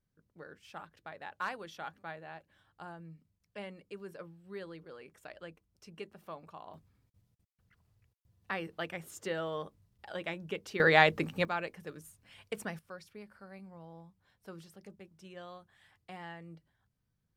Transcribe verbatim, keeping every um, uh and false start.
were shocked by that. I was shocked by that. Um, and it was a really, really exciting, like, to get the phone call. I, like, I still, like, I get teary-eyed thinking about it because it was, it's my first reoccurring role. So it was just, like, a big deal. And